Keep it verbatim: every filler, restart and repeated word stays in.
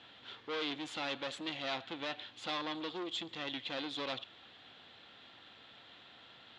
O evin sahibəsinin həyatı və sağlamlığı üçün təhlükəli zorakı